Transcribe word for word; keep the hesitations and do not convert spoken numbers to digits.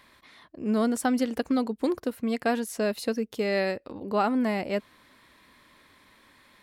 Но на самом деле так много пунктов. Мне кажется, все-таки главное — это